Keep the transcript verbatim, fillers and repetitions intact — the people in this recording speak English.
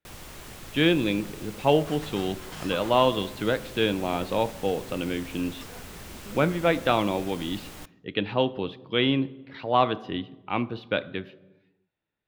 Journaling is a powerful tool and it allows us to externalise our thoughts and emotions. When we write down our worries, it can help us gain clarity and perspective.